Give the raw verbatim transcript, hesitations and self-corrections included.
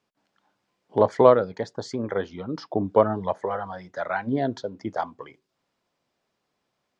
La flora d'aquestes cinc regions componen la flora mediterrània en sentit ampli.